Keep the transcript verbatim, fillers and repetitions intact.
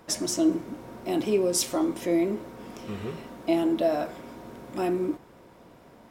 Rasmussen, and he was from Fyn. Mm-hmm. And uh, my